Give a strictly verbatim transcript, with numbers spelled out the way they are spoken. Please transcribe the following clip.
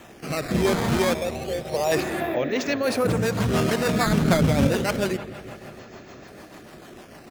Matthias hier, Landesbereich. Und ich nehme euch heute mit, mit den Veranstaltern, mit Nathalie.